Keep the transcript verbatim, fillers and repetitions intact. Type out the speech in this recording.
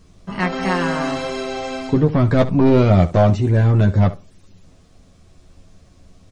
อากาศคุณผู้ฟังครับเมื่อตอนที่แล้วนะครับ